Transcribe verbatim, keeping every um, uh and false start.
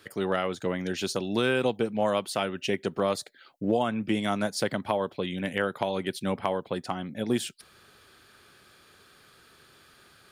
exactly where I was going. There's just a little bit more upside with Jake DeBrusk. One, being on that second power play unit. Erik Haula gets no power play time, at least